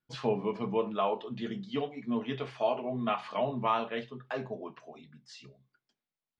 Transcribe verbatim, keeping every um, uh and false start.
Vorwürfe wurden laut und die Regierung ignorierte Forderungen nach Frauenwahlrecht und Alkoholprohibition.